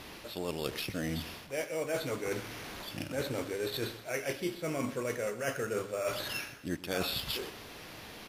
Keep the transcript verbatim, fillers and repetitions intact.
That's a little extreme. That, oh, that's no good. Yeah. That's no good. It's just, I, I keep some of them for like a record of... Uh, Your tests?